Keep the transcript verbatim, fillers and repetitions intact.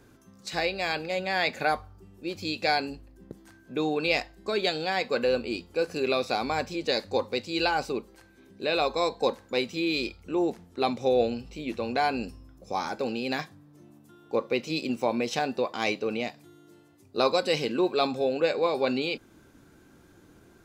ใช้งานง่ายๆครับวิธีการดูเนี่ยก็ยังง่ายกว่าเดิมอีกก็คือเราสามารถที่จะกดไปที่ล่าสุดแล้วเราก็กดไปที่รูปลำโพงที่อยู่ตรงด้านขวาตรงนี้นะกดไปที่ information ตัว i ตัวเนี้ยเราก็จะเห็นรูปลำโพงด้วยว่าวันนี้